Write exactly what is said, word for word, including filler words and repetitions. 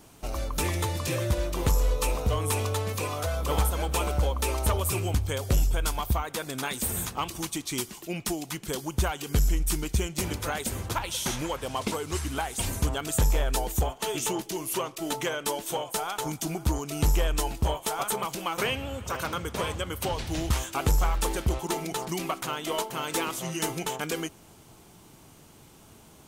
Umpe, umpe na mafaya the nice. I'm pucheche, umpo bipe, wujaye me painting me changing the price. Aish, more than my boy no be lies. When ya miss a girl no for, it's so tun swanko girl no for. Kuntumu broni girl no po. Atuma huma ring, takana me kwenya me foto. At the park with the tokurumu, lumba kan yo kan ya su yehu, and then me.